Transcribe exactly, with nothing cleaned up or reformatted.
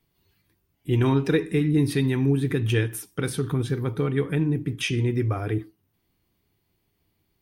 Inoltre egli insegna musica jazz presso il Conservatorio N. Piccinni di Bari.